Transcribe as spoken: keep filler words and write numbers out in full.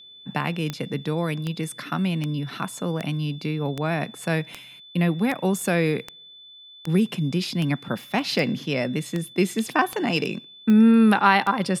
baggage at the door and you just come in and you hustle and you do your work. So, you know, we're also reconditioning a profession here. This is this is fascinating. Mm, I, I just